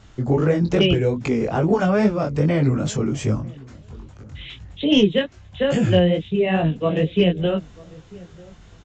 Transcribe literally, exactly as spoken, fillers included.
recurrente, sí, pero que alguna vez va a tener una solución. Sí, yo, yo lo decía corrigiendo,